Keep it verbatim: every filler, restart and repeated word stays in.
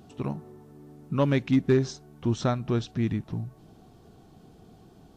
no me quites tu Santo Espíritu.